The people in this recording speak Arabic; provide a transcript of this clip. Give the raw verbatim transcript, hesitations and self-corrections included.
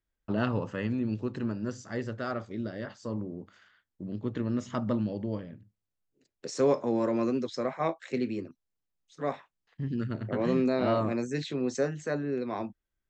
على قهوة، فاهمني، من كتر ما الناس عايزة تعرف ايه اللي هيحصل و... ومن كتر ما الناس حابة الموضوع يعني. بس هو هو رمضان ده بصراحة خلي بينا، بصراحة. رمضان ده ما اه. نزلش مسلسل مع